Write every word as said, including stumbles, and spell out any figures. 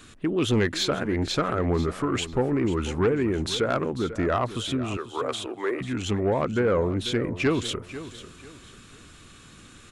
It was an exciting time when the first pony was ready and saddled at the offices of Russell Majors and Waddell in Saint Joseph.